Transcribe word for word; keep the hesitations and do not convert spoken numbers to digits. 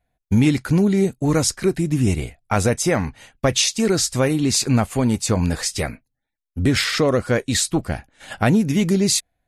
мелькнули у раскрытой двери, а затем почти растворились на фоне темных стен. Без шороха и стука они двигались